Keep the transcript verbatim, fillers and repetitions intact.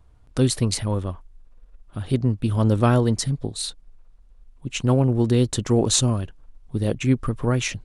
Those things, however, are hidden behind the veil in temples, which no one will dare to draw aside without due preparation.